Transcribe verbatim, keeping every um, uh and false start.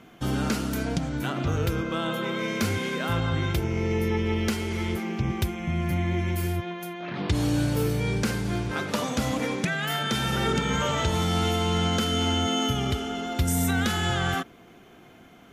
nak berbalik hati. Aku dengarmu